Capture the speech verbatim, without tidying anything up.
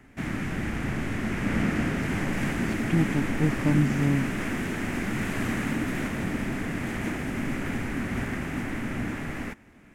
Кто такой Хамза?